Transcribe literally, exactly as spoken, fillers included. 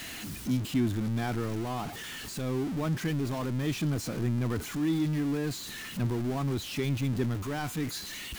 E Q is going to matter a lot. So one trend is automation. That's, I think, number three in your list. Number one was changing demographics.